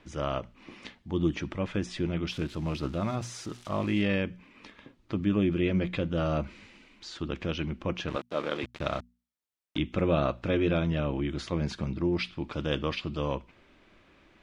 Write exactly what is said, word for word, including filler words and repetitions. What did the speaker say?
za buduću profesiju nego što je to možda danas, ali je to bilo i vrijeme kada su, da kažem, i počela ta velika i prva previranja u jugoslovenskom društvu, kada je došlo do